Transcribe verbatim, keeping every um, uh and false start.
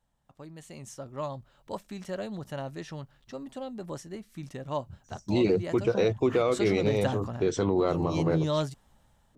اپای مثل اینستاگرام با فیلترهای متنوعشون، چون میتونن به واسطه فیلترها و قابلیتاشون سوشال بهتر کنن. نیاز